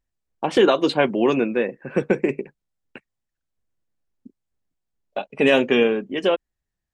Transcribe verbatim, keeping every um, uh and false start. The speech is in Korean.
사실 나도 잘 모르는데, 그냥 그 예전